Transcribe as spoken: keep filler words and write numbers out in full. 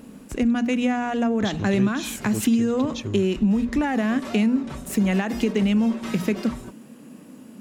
en materia laboral. Además, ha sido eh, muy clara en señalar que tenemos efectos